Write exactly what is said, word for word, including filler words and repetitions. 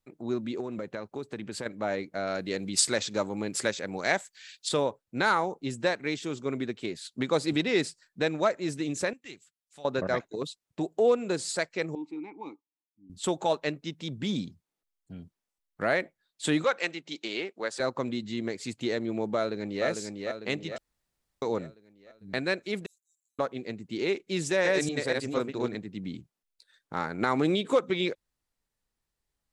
will be owned by telcos, thirty percent by uh, D N B slash government slash M O F. So now, is that ratio is going to be the case? Because if it is, then what is the incentive for the right. telcos to own the second wholesale network, hmm. so-called entity B, hmm. right? So you got entity A, where Celcom, D G, Maxis, T M U Mobile dengan Yes, dengan Yes, entity yes. own. And then if they not in entity A, is there any incentive for them to own entity B? Ha, now mengikut pergi